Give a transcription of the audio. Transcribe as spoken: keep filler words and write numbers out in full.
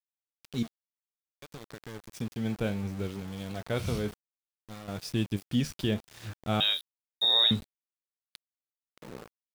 И какая-то сентиментальность даже на меня накатывает. Все эти вписки.